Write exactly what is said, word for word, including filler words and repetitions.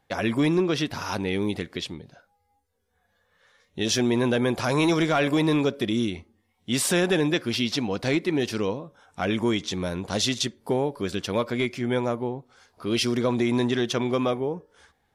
알고 있는 것이 다 내용이 될 것입니다. 예수를 믿는다면 당연히 우리가 알고 있는 것들이 있어야 되는데 그것이 있지 못하기 때문에 주로 알고 있지만 다시 짚고 그것을 정확하게 규명하고 그것이 우리 가운데 있는지를 점검하고